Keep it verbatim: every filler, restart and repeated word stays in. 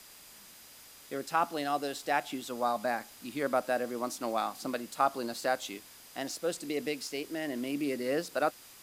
They were toppling all those statues a while back. You hear about that every once in a while, somebody toppling a statue. And it's supposed to be a big statement, and maybe it is, but I'll